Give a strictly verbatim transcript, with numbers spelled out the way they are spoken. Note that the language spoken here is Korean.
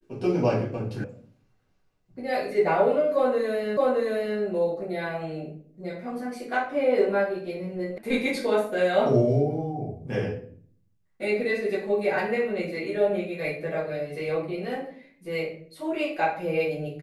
어떤 게 많이 많이 틀려? 그냥 이제 나오는 거는 거는 뭐 그냥 그냥 평상시 카페 음악이긴 했는데 되게 좋았어요. 오, 네. 네, 그래서 이제 거기 안내문에 이제 이런 얘기가 있더라고요. 이제 여기는 이제 소리 카페이니까